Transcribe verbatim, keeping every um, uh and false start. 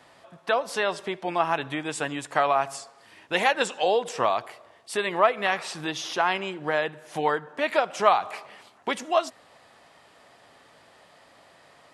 don't salespeople know how to do this on used car lots? They had this old truck sitting right next to this shiny red Ford pickup truck, which was